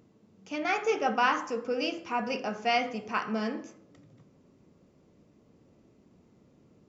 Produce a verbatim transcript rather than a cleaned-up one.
can I take a bus to Police Public Affairs Department